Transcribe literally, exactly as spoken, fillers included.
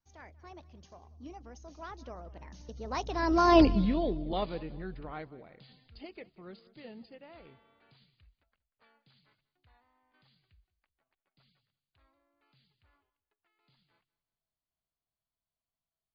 Start climate control, universal garage door opener. If you like it online, you'll love it in your driveway. Take it for a spin today.